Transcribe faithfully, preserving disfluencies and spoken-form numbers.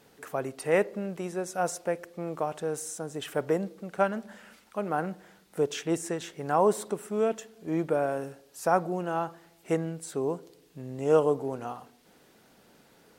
Qualitäten dieses Aspekten Gottes sich verbinden können und man wird schließlich hinausgeführt über Saguna hin zu Nirguna.